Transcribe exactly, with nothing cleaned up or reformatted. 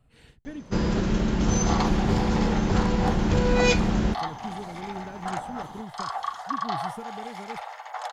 Per i quali la chiusura delle indagini sulla truffa di cui si sarebbe resa